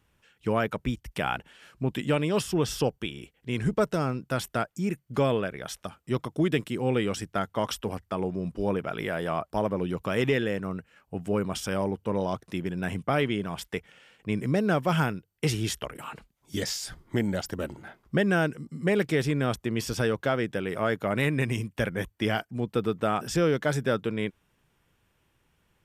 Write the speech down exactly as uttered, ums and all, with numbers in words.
jo aika pitkään. Mutta Jani, jos sulle sopii, niin hypätään tästä IRC-galleriasta, joka kuitenkin oli jo sitä kaksituhattaluvun puoliväliä ja palvelu, joka edelleen on, on voimassa ja ollut todella aktiivinen näihin päiviin asti, niin mennään vähän esihistoriaan. Jes, minne asti mennään? Mennään melkein sinne asti, missä sä jo kävit, eli aikaan ennen internettiä, mutta tota, se on jo käsitelty, niin